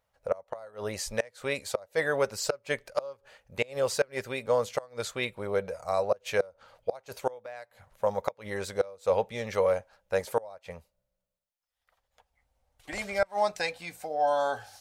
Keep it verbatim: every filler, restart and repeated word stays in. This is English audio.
that I'll probably release next week. So I figured with the subject of Daniel's seventieth week going strong this week, we would uh, let you watch a throwback from a couple years ago. So I hope you enjoy. Thanks for watching. Good evening, everyone. Thank you for